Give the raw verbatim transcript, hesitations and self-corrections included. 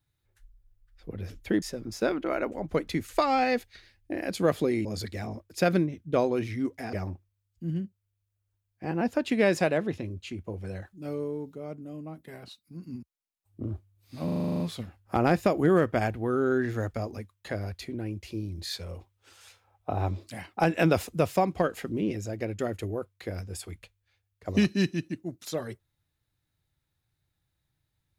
So what is it? three seventy-seven divided by one point two five. It's roughly as a gallon, seven dollars U S a gallon. Mm-hmm. And I thought you guys had everything cheap over there. No, God, no, not gas. Mm-mm. Mm. No, sir. And I thought we were a bad word. We're about like uh, two nineteen. So, um, yeah. And, and the the fun part for me is I got to drive to work uh, this week. Come on. Sorry.